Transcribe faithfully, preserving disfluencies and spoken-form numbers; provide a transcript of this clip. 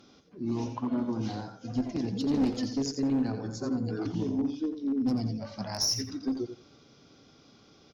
nuko babona igitero kinini kigizwe n'ingabo z'abanyamaguru n'abanyamafarasi